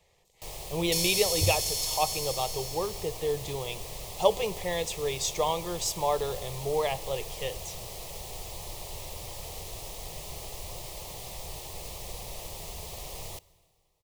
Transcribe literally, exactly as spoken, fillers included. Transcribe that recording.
And we immediately got to talking about the work that they're doing, helping parents raise stronger, smarter, and more athletic kids.